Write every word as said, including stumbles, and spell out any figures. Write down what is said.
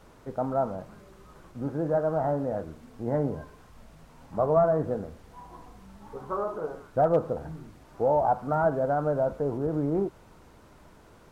ये कमरा में, दूसरी जगह में है ही नहीं, अभी यही है। भगवान ऐसे नहीं, सर्वत्र है। वो अपना जगह में रहते हुए भी